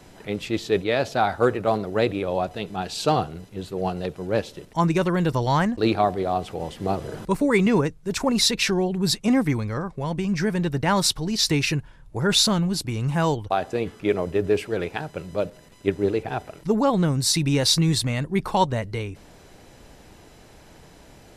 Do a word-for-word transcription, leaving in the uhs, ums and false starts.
And she said, yes, I heard it on the radio. I think my son is the one they've arrested. On the other end of the line, Lee Harvey Oswald's mother. Before he knew it, the twenty-six-year-old was interviewing her while being driven to the Dallas police station where her son was being held. I think, you know, did this really happen? But it really happened. The well-known C B S newsman recalled that day.